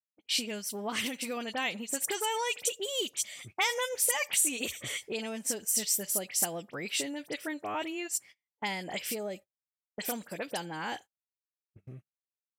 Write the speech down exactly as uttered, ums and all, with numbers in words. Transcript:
She goes, well, why don't you go on a diet? And he says, because I like to eat and I'm sexy, you know. And so it's just this like celebration of different bodies, and I feel like the film could have done that. Mm-hmm.